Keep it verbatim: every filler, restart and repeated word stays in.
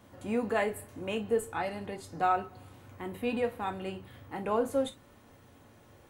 You guys make this iron rich dal and feed your family, and also